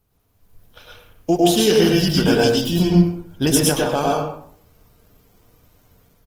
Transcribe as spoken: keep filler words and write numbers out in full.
Au pied raidi de la victime, l'Escarpat